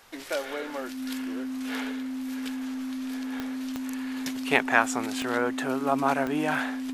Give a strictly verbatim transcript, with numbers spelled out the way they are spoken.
He's got way more to it. Can't pass on this road to La Maravilla.